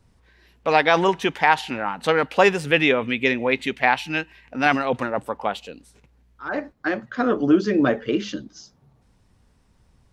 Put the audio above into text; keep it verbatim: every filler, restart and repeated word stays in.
But I got a little too passionate on it. So I'm going to play this video of me getting way too passionate, and then I'm going to open it up for questions. I've, I'm kind of losing my patience.